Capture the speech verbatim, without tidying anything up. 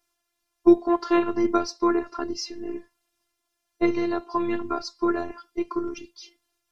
Au contraire des bases polaires traditionnelles, elle est la première base polaire écologique.